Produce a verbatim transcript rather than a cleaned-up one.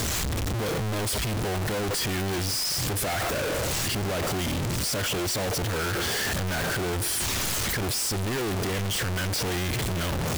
what most people go to is the fact that he likely sexually assaulted her, and that could have could have severely damaged her mentally, you know,